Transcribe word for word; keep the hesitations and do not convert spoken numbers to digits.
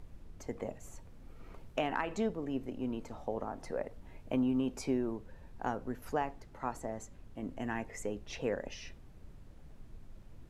to this. And I do believe that you need to hold on to it, and you need to uh, reflect, process, and, and I say cherish